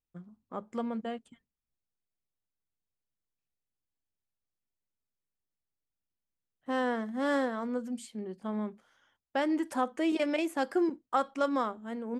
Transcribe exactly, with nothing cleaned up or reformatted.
Aha. Atlama derken. He he, anladım şimdi, tamam. Ben de tatlıyı yemeyi sakın atlama. Hani